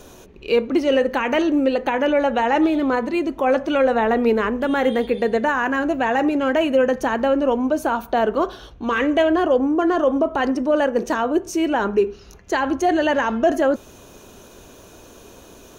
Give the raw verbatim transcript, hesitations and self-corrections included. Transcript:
எப்படி சொல்லுறது, கடல் கடல் உள்ள வெலை மீன் மாதிரி இது குளத்தில் உள்ள வெலை மீன் அந்த மாதிரி தான் கிட்டத்தட்ட. ஆனால் வந்து வெலை மீனோட இதோட சதை வந்து ரொம்ப சாஃப்டாக இருக்கும். மண்டைனா ரொம்பனா ரொம்ப பஞ்சு போல் இருக்கும். சவிச்சிடலாம், அப்படி சவிச்சா நல்லா ரப்பர் சவி